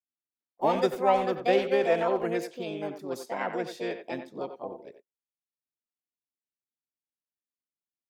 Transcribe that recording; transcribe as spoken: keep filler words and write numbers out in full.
on the throne of David and over his kingdom, to establish it and to uphold it